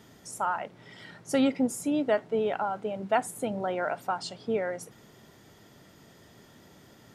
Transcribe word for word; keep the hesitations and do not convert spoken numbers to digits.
side. So you can see that the, uh, the investing layer of fascia here is